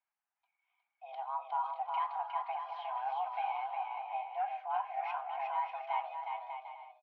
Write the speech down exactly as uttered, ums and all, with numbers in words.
Il remporte quatre compétitions européennes et deux fois le championnat d'Italie.